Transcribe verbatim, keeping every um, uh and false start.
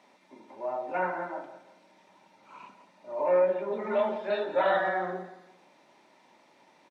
Voilà, redoublons ce vin.